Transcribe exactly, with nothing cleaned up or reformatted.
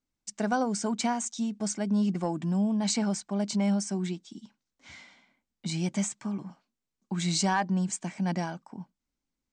trvalou součástí posledních dvou dnů našeho společného soužití. Žijete spolu. Už žádný vztah na dálku.